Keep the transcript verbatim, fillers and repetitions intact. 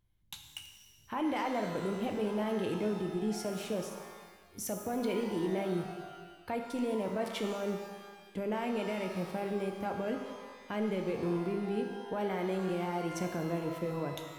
hande alarba ɗum heɓai nange e dow digiri celsius sappo e ɗiɗi e nayi kakkilene baccumon to nange darake farne taɓol hande be ɗum bimbi wala nange yaari caka ngari fewal.